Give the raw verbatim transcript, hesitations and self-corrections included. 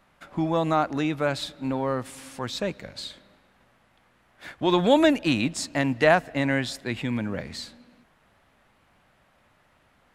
who will not leave us nor forsake us. Well, the woman eats, and death enters the human race.